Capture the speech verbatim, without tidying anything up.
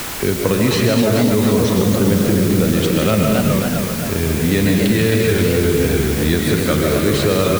Eh, por allí se ha movido constantemente militaristas. Eh, viene Kiev, eh, y cerca de Odessa.